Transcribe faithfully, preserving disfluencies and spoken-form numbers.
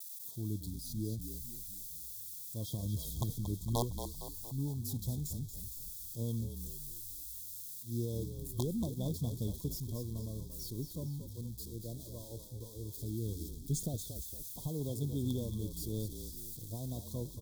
Hole dies hier. Wahrscheinlich mit mir, nur um zu tanzen. Ähm, wir werden mal gleich nach der kurzen Pause nochmal zurückkommen und äh, dann aber auch über eure Karriere reden. Bis gleich. Hallo, da sind wir wieder mit äh, Rainer Kopp.